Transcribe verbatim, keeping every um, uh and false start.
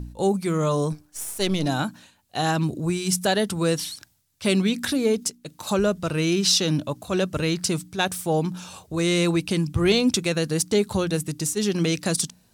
augural seminar, um, we started with, can we create a collaboration or collaborative platform where we can bring together the stakeholders, the decision makers to